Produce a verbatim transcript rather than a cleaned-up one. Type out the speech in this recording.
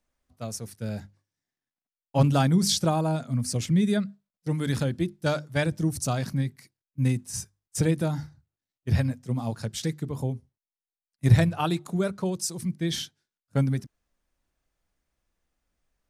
das auf der online ausstrahlen und auf Social Media. Darum würde ich euch bitten, während der Aufzeichnung nicht zu reden. Ihr habt darum auch kein Besteck bekommen. Ihr habt alle Q R-Codes auf dem Tisch. Könnt ihr mit